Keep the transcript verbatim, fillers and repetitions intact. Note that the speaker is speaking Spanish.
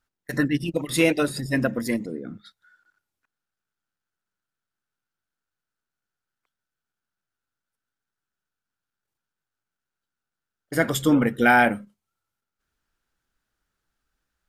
setenta y cinco por ciento, sesenta por ciento, digamos. Esa costumbre, claro.